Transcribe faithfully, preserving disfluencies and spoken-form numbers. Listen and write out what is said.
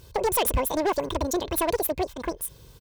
It would be absurd to suppose that any real feeling could have been engendered by so ridiculously brief an acquaintance.